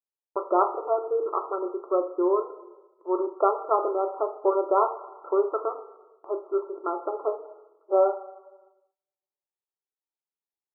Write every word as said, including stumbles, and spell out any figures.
Und gab es in deinem Leben auch mal eine Situation, wo du ganz klar gemerkt hast, ohne das Größere hättest du es nicht meistern können? Ja.